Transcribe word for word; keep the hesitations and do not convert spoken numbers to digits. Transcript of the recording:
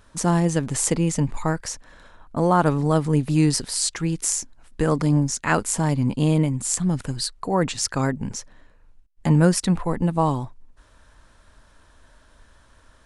size of the cities and parks. A lot of lovely views of streets, of buildings, outside and in, and some of those gorgeous gardens. And most important of all,